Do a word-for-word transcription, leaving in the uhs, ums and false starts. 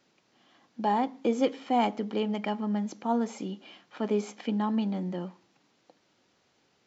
But is it fair to blame the government's policy for this phenomenon though?